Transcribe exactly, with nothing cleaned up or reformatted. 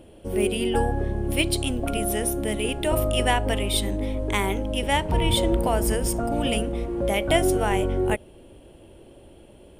very low, which increases the rate of evaporation, and evaporation causes cooling. That is why a